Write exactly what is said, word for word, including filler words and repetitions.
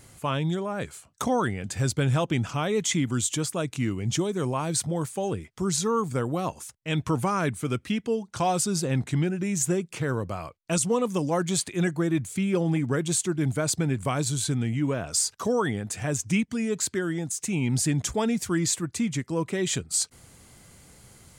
Find your life. Corient has been helping high achievers just like you enjoy their lives more fully, preserve their wealth, and provide for the people, causes, and communities they care about. As one of the largest integrated fee-only registered investment advisors in the U S, Corient has deeply experienced teams in twenty-three strategic locations.